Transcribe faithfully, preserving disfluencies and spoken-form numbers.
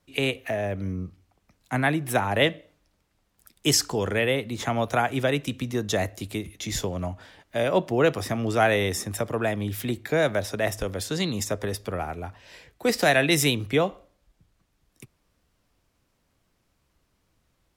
e ehm, analizzare e scorrere, diciamo, tra i vari tipi di oggetti che ci sono, eh, oppure possiamo usare senza problemi il flick verso destra o verso sinistra per esplorarla. Questo era l'esempio